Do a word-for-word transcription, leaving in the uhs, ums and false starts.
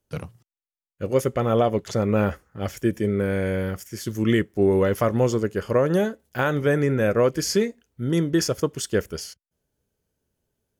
Εγώ θα επαναλάβω ξανά αυτή τη αυτή τη συμβουλή που εφαρμόζω εδώ και χρόνια. Αν δεν είναι ερώτηση, μην μπεις αυτό που σκέφτεσαι.